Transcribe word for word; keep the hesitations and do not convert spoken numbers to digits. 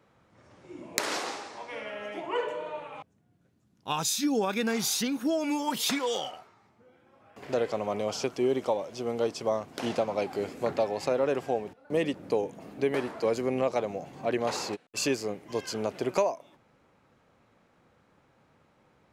足を上げない新フォームを披露。誰かの真似をしてというよりかは自分が一番いい球がいくバッターが抑えられるフォーム、メリットデメリットは自分の中でもありますし、シーズンどっちになってるかは